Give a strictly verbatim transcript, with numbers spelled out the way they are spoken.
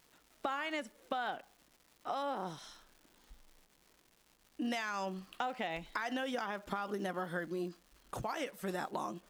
Fine as fuck. Ugh. Now, okay. I know y'all have probably never heard me quiet for that long.